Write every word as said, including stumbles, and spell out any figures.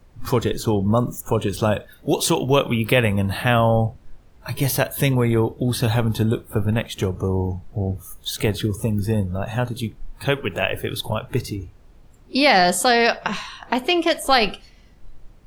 projects or month projects, like what sort of work were you getting, and how, I guess that thing where you're also having to look for the next job or, or schedule things in, like how did you cope with that if it was quite bitty? Yeah, so I think it's like